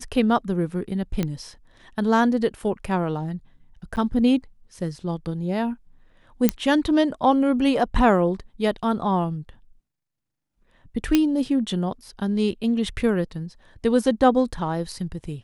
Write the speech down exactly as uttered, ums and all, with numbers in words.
came up the river in a pinnace and landed at Fort Caroline, accompanied, says Laudonnière, with gentlemen honourably apparelled yet unarmed. Between the Huguenots and the English Puritans there was a double tie of sympathy.